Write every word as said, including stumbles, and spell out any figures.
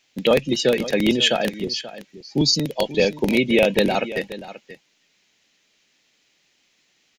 Deutlicher italienischer Einfluss, fußend auf der Commedia dell'arte.